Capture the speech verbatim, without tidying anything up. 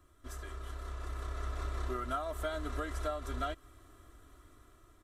We will now fan the brakes down to ninety.